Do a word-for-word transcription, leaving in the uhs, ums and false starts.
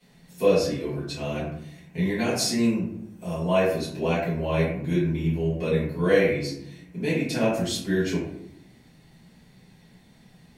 fuzzy over time, and you're not seeing uh, life as black and white and good and evil, but in grays. It may be time for spiritual